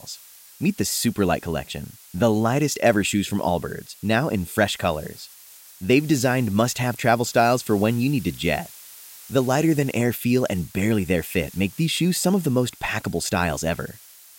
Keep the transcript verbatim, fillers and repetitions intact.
styles. Meet the Superlight Collection, the lightest ever shoes from Allbirds, now in fresh colors. They've designed must-have travel styles for when you need to jet. The lighter-than-air feel and barely-there fit make these shoes some of the most packable styles ever.